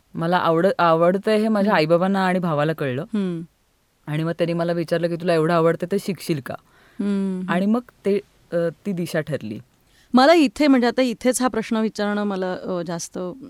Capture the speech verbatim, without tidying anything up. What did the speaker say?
मला आवड आवडतंय हे माझ्या आईबाबांना आणि भावाला कळलं आणि मग त्यांनी मला विचारलं की तुला एवढं आवडतं तर शिकशील का. आणि मग ते ती दिशा ठरली. मला इथे म्हणजे आता इथेच हा प्रश्न विचारणं मला जास्त